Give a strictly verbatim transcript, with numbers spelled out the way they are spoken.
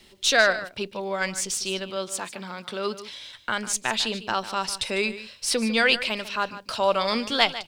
sure if people wearing sustainable second-hand clothes, and especially in Belfast too. So Newry kind of hadn't caught on to it.